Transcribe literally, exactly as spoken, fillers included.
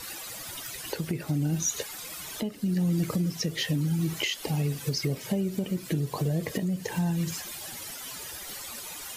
To be honest, let me know in the comment section which tie was your favorite. Do you collect any ties?